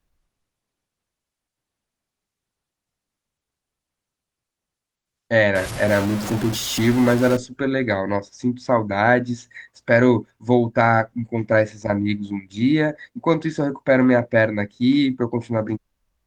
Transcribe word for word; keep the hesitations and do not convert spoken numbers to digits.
Era, era muito competitivo, mas era super legal. Nossa, sinto saudades. Espero voltar a encontrar esses amigos um dia. Enquanto isso, eu recupero minha perna aqui para eu continuar brincando.